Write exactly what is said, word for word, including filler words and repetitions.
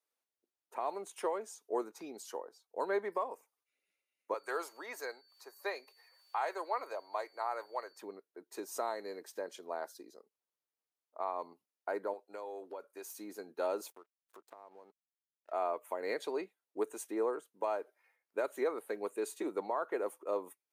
Tomlin's choice or the team's choice, or maybe both. But there's reason to think either one of them might not have wanted to to sign an extension last season. Um, I don't know what this season does for, for Tomlin uh, financially with the Steelers, but that's the other thing with this too. The market of, of